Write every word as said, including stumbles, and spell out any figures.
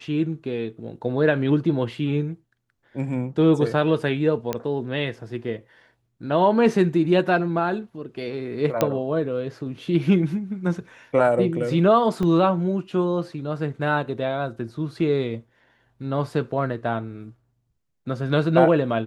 jean, que como, como era mi último jean, Ujú, tuve que sí, usarlo seguido por todo un mes, así que no me sentiría tan mal porque es como, claro, bueno, es un jean. No sé. claro, Si, si claro. no sudás mucho, si no haces nada que te haga, te ensucie, no se pone tan, no sé, no, se- no Ah, huele mal.